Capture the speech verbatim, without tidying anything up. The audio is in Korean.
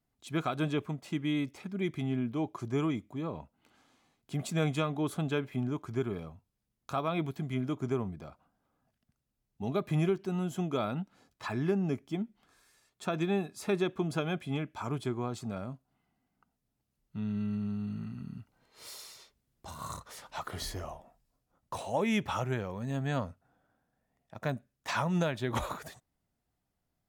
집에 가전제품, 티비, 테두리 비닐도 그대로 있고요. 김치 냉장고 손잡이 비닐도 그대로예요. 가방에 붙은 비닐도 그대로입니다. 뭔가 비닐을 뜯는 순간 닳는 느낌? 차디는 새 제품 사면 비닐 바로 제거하시나요? 음, 아, 글쎄요. 거의 바로예요. 왜냐면 약간 다음날 제거하거든요.